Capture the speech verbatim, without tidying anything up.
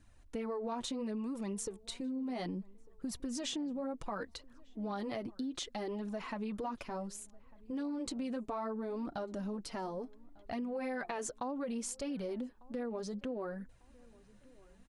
They were watching the movements of two men, whose positions were apart, one at each end of the heavy blockhouse, known to be the bar room of the hotel, and where, as already stated, there was a door.